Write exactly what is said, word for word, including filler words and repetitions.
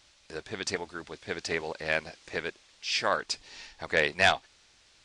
the pivot table group with pivot table and pivot chart. Okay, now